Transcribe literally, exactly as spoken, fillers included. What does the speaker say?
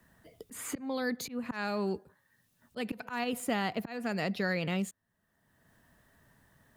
similar to how, like, if I said, if I was on that jury and I